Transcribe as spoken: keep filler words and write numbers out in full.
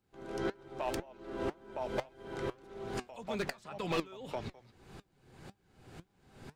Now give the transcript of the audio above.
Open de kassa, domme lul.